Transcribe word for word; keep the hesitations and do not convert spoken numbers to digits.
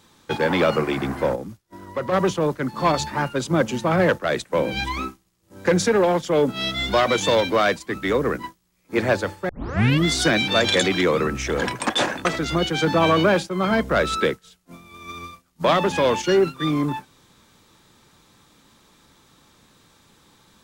as any other leading foam, but Barbasol can cost half as much as the higher-priced foams. Consider also Barbasol Glide Stick deodorant. It has a fresh scent like any deodorant should, just as much as a dollar less than the high-priced sticks. Barbasol Shave Cream